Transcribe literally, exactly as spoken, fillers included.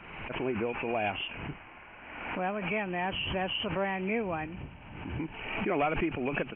Definitely built to last. Well, again, that's that's the brand new one. Mm-hmm. You know, a lot of people look at the